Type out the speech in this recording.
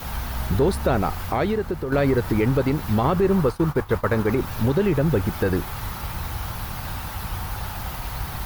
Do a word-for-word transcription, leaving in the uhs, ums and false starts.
தோஸ்தானா ஆயிரத்து தொள்ளாயிரத்து எண்பதின் மாபெரும் வசூல் பெற்ற படங்களில் முதலிடம் வகித்தது.